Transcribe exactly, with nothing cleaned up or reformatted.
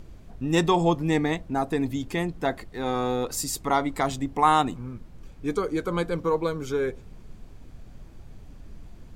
nedohodneme na ten víkend, tak uh, si spraví každý plány. Je, to, je tam aj ten problém, že